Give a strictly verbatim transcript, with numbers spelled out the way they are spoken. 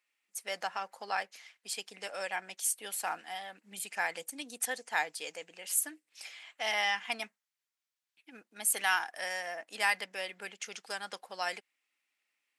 ve daha kolay bir şekilde öğrenmek istiyorsan, eee, müzik aletini gitarı tercih edebilirsin. Eee, hani, mesela, eee, ileride böyle böyle çocuklarına da kolaylık